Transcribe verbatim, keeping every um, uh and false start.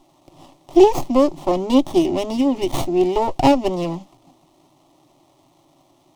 Please look for Nikki when you reach Willow Avenue.